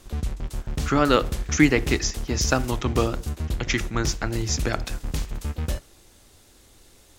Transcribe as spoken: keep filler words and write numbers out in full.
Throughout the three decades, he has some notable achievements under his belt.